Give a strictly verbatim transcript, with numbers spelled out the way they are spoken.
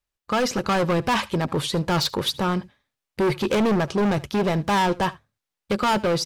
Kaisla kaivoi pähkinäpussin taskustaan, pyyhki enimmät lumet kiven päältä ja kaatoi